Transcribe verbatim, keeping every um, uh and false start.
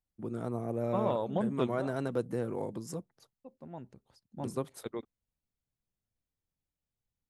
بناء على اه مهمة منطق معينة بقى. انا بديها له. اه بالظبط. بالظبط، منطق منطق بالظبط. حلو.